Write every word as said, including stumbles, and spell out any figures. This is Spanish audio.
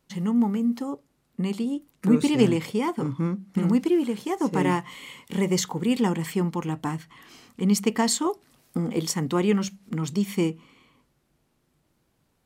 en un momento, Nelly, muy Crucial. privilegiado, uh-huh. pero muy privilegiado sí. para redescubrir la oración por la paz. En este caso, el santuario nos, nos dice